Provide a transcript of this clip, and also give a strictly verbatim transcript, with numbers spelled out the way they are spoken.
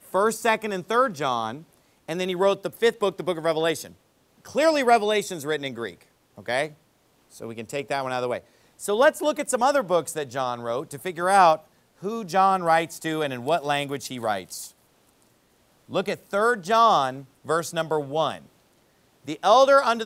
First, Second, and Third John, and then he wrote the fifth book, the book of Revelation. Clearly, Revelation's written in Greek, okay? So we can take that one out of the way. So let's look at some other books that John wrote to figure out who John writes to and in what language he writes. Look at Third John, verse number one. The elder unto